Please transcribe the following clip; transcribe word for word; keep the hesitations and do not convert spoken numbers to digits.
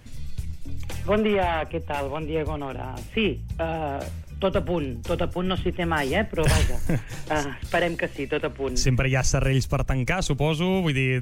Bon dia, què tal? Bon dia, bona hora. Sí, uh, tot a punt. Tot a punt no s'hi té mai, eh? Però vaja, uh, esperem que sí, tot a punt. Sempre hi ha serrells per tancar, suposo, vull dir...